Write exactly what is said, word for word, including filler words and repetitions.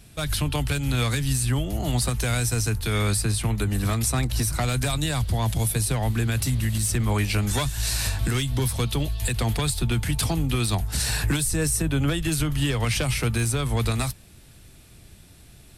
Bac sont en pleine révision. On s'intéresse à cette euh, session deux mille vingt-cinq qui sera la dernière pour un professeur emblématique du lycée Maurice Genevoix. Loïc Beaufreton est en poste depuis trente-deux ans. Le C S C de Noailles-des-Aubiers recherche des œuvres d'un artiste